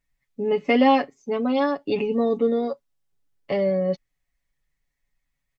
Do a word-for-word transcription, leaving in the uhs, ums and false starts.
Mesela sinemaya ilgim olduğunu e,